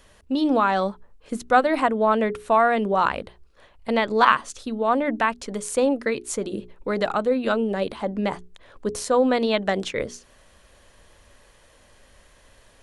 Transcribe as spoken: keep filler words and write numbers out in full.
Meanwhile, his brother had wandered far and wide, and at last he wandered back to the same great city where the other young knight had met with so many adventures.